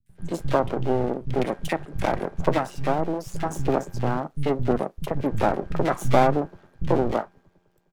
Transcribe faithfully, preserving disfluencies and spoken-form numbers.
Estado de, de la capitale provinciale, Saint-Sébastien, et de la capitale commerciale, Aulnois.